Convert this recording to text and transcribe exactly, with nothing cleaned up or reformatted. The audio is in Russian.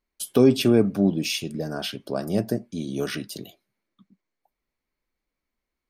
устойчивое будущее для нашей планеты и ее жителей.